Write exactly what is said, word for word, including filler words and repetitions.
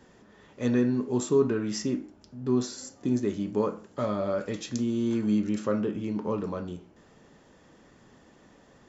and then also the receipt those things that he bought uh actually we refunded him all the money